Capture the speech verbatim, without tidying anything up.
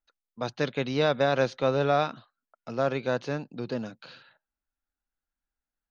Bazterkeria beharrezkoa dela aldarrikatzen dutenak.